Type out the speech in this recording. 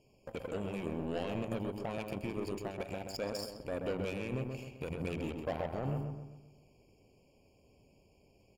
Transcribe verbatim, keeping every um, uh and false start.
If only one of your client computers are trying to access that domain, then it may be a problem.